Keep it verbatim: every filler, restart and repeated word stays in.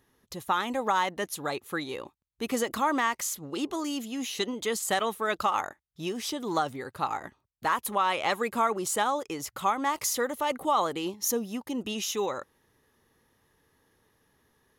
to find a ride that's right for you. Because at CarMax, we believe you shouldn't just settle for a car. You should love your car. That's why every car we sell is CarMax certified quality, so you can be sure.